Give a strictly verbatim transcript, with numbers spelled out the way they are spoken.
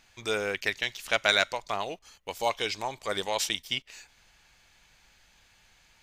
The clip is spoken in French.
de quelqu'un qui frappe à la porte en haut. Va falloir que je monte pour aller voir c'est qui.